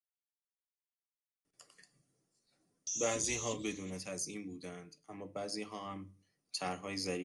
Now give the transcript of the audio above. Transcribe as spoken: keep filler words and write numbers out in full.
بعضیها بدون تزیین بودند، اما بعضیها هم طرحهای